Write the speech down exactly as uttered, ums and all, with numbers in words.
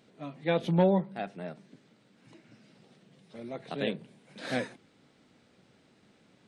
Uh, got some more? Half an hour. Well, like I, I said, think. Hey.